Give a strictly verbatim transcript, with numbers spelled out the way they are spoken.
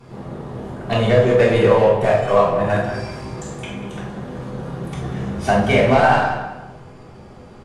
อันนี้ก็คือเป็นวิดีโอแกะกล่องนะฮะสังเกตว่า